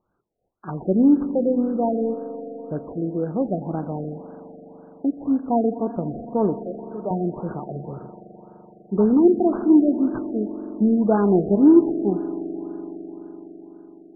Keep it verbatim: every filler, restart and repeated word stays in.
Agni vtedy dali, pečlivě ho zahradali. Utíkali potom spolu ke studánce za oboru. Dej nám prosím, dědičku, my jí dáme zrnítku.